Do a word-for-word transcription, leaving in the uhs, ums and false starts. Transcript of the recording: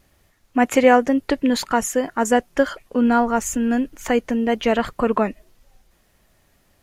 Материалдын түп нускасы Азаттык уналгасынын сайтында жарык көргөн.